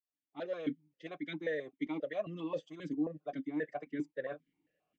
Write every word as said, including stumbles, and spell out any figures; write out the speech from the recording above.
Algo de chile picante picado también, uno o dos chiles según la cantidad de picante que quieres tener.